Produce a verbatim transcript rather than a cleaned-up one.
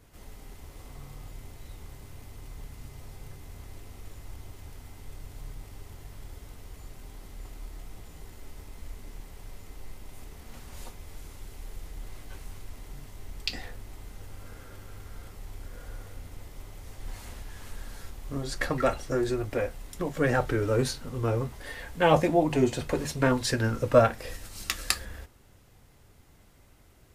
We'll just come back to those in a bit. Not very happy with those at the moment. Now I think what we'll do is just put this mount in at the back.